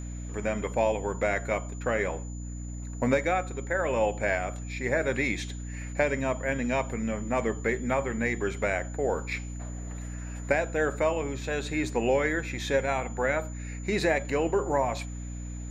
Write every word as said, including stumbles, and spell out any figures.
for them to follow her back up the trail. When they got to the parallel path, she headed east, heading up, ending up in another another neighbor's back porch. That there fellow who says he's the lawyer, she said out of breath, he's at Gilbert Ross.